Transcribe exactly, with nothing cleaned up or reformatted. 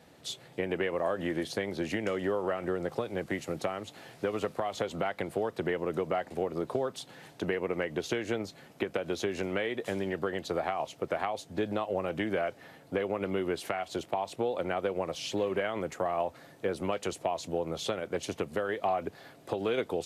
and to be able to argue these things. As you know, you were around during the Clinton impeachment times. There was a process back and forth to be able to go back and forth to the courts, to be able to make decisions, get that decision made, and then you bring it to the House. But the House did not want to do that. They want to move as fast as possible, and now they want to slow down the trial as much as possible in the Senate. That's just a very odd political